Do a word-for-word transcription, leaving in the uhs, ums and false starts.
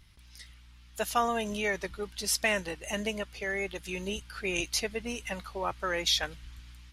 The following year the group disbanded, ending a period of unique creativity and cooperation.